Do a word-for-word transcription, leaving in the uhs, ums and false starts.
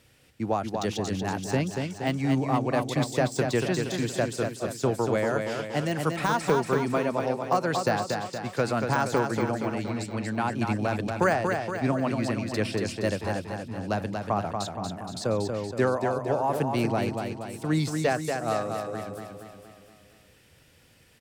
You wash the dishes in that sink, and you uh, would have two sets of dishes, two sets of, of silverware. And then for Passover, you might have a whole other set, because on Passover, you don't want to use, when you're not eating leavened bread, you don't want to use any dishes that have had leavened products on them. So there will often be like three sets of